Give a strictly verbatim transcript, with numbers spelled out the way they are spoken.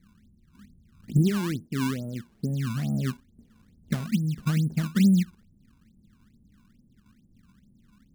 Here is the uh, Shanghai Fountain Pen Company.